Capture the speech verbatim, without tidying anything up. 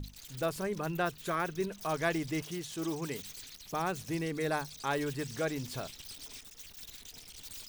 दसैँभन्दा चार दिन अगाडिदेखि सुरु हुने पाँच दिने मेला आयोजित गरिन्छ।